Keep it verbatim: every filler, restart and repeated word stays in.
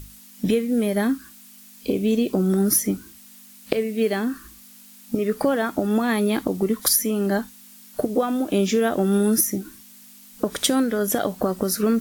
by'ebimera ebiri omunsi. Ebibira nibikora omwanya oguri kusinga kugwamu enjura omunsi. Okuchondoza okwakozwe